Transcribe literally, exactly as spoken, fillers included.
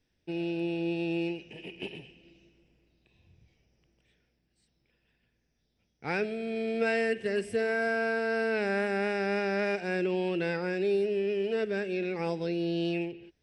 عما يتساءلون عن النبأ العظيم